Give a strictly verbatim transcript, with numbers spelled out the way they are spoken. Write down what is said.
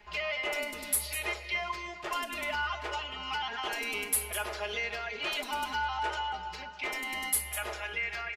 सिर के ऊपर आपन माई रखले रही हाथ के रखले रही